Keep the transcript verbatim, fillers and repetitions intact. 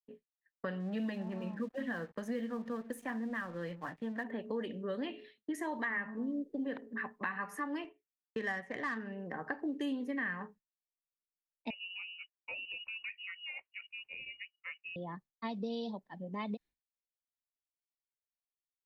Còn như mình thì mình Ồ! không biết là có duyên hay không thôi, cứ xem thế nào rồi hỏi thêm các thầy cô định hướng ấy. Nhưng sau bà Ồ! cũng công việc học bà học xong ấy, thì là sẽ làm ở các công ty như thế nào? Thì, à, hai D học cả về ba D.